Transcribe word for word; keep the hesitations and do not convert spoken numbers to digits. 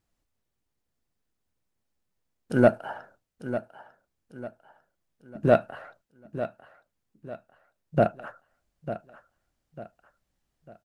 لا. لا. لا. لا. لا. لا. لا. لا. لا. لا.